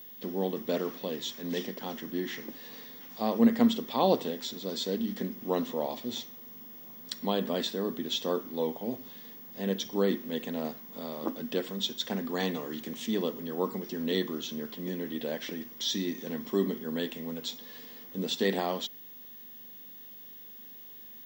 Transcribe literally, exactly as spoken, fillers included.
the world a better place and make a contribution. Uh, when it comes to politics, as I said, you can run for office. My advice there would be to start local, and it's great making a, uh, a difference. It's kind of granular. You can feel it when you're working with your neighbors in your community to actually see an improvement you're making when it's in the State House.